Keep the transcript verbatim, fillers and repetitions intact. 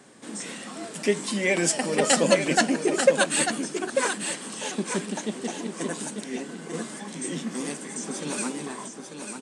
¿Qué quieres, corazones?